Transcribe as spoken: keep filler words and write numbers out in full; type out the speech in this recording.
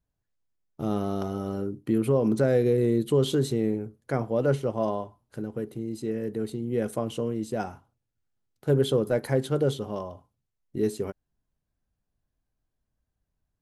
呃，比如说我们在做事情、干活的时候，可能会听一些流行音乐放松一下，特别是我在开车的时候。